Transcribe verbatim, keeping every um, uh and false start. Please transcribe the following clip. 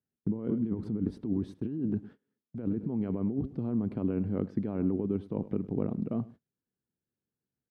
Det, var, det blev också en väldigt stor strid. Väldigt många var emot det här. Man kallar den hög cigarrlådor staplade på varandra.